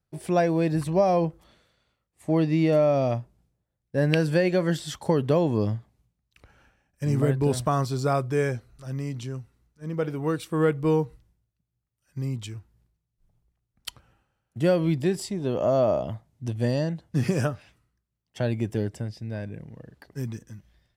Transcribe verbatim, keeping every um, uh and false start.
flyweight as well for the uh then there's Vega versus Cordova. Any right Red Bull there. Sponsors out there, I need you. Anybody that works for Red Bull, I need you. Yeah, we did see the uh the van. Yeah. Try to get their attention. That didn't work. It didn't.